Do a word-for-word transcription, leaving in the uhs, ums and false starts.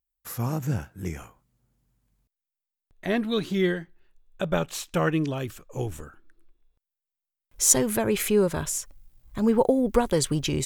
Father Leo. And we'll hear about starting life over. So very few of us, and we were all brothers, we Jews,